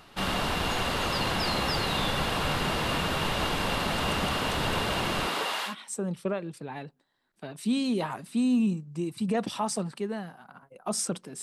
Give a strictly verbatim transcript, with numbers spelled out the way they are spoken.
احسن الفرق اللي في العالم. ففي في دي- في جاب حصل كده هيأثر تأثير